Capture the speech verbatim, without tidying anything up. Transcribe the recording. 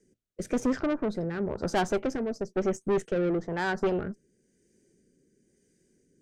es que así es como funcionamos. O sea, sé que somos especies disque evolucionadas y demás,